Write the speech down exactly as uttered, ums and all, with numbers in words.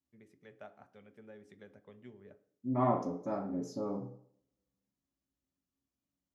en bicicleta hasta una tienda de bicicletas con lluvia. No, total, eso.